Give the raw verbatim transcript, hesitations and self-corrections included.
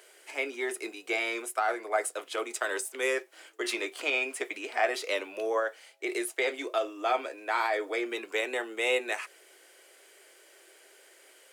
ten years in the game, styling the likes of Jodie Turner-Smith, Regina King, Tiffany Haddish, and more. It is FAMU alumni Wayman Vanderman.